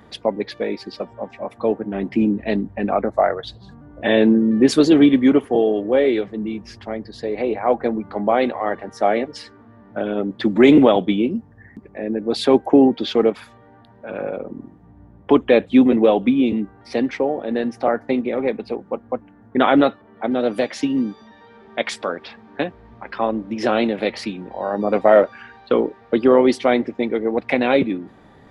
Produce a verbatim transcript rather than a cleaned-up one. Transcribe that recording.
public spaces of, of, of COVID nineteen and, and other viruses. And this was a really beautiful way of indeed trying to say, hey, how can we combine art and science um, to bring well-being? And it was so cool to sort of um, put that human well-being central, and then start thinking, okay, but so what, what, you know, I'm not, I'm not a vaccine expert. Eh? I can't design a vaccine, or I'm not a virus. So, but you're always trying to think, okay, what can I do